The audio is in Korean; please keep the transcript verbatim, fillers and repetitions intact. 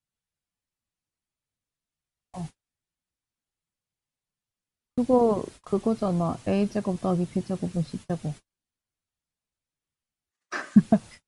어, 그거, 그거잖아. 에이제곱 더하기 비제곱은 씨제곱.